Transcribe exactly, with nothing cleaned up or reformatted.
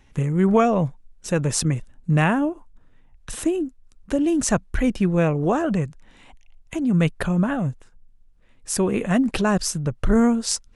"Very well," said the smith. "Now, I think the links are pretty well welded, and you may come out." So he unclasped the pearls